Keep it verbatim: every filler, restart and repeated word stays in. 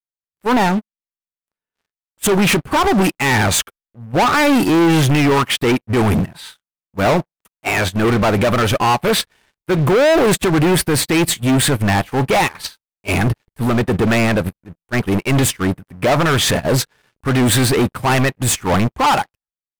For now. So we should probably ask, why is New York State doing this? Well, as noted by the governor's office, the goal is to reduce the state's use of natural gas and to limit the demand of, frankly, an industry that the governor says produces a climate-destroying product.